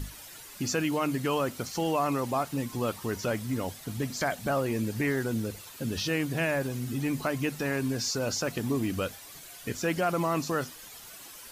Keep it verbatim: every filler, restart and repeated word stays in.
He said he wanted to go like the full-on Robotnik look, where it's like, you know, the big fat belly and the beard and the and the shaved head, and he didn't quite get there in this uh, second movie. But if they got him on for a